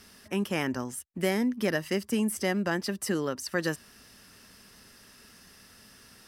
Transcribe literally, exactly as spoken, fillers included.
and candles. Then get a fifteen stem bunch of tulips for just